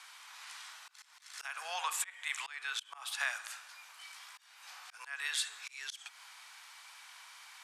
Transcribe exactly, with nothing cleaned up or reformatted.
that all effective leaders must have, and that is, he is